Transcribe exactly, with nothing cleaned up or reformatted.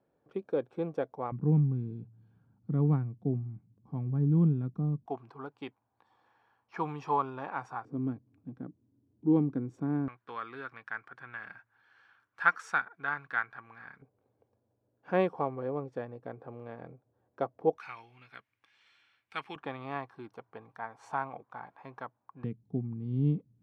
ที่เกิดขึ้นจากความร่วมมือระหว่างกลุ่มของวัยรุ่นแล้วก็กลุ่มธุรกิจชุมชนและอาสาสมัครนะครับร่วมกันสร้างตัวเลือกในการพัฒนาทักษะด้านการทำงานให้ความไว้วางใจในการทำงานกับพวกเขานะครับถ้าพูดกันง่ายๆคือจะเป็นการสร้างโอกาสให้กับเด็กกลุ่มนี้